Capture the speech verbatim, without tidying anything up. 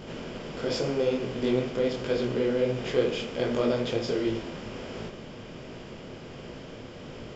Crescent Lane, Living Praise Presbyterian Church and Padang Chancery.